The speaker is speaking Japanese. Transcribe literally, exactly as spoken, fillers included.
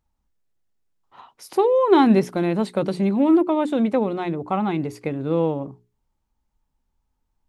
そうなんですかね。確か私日本の蚊はちょっと見たことないんでわからないんですけれど。